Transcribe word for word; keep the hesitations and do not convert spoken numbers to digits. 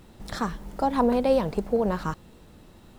ค่ะก็ทำให้ได้อย่างที่พูดนะคะ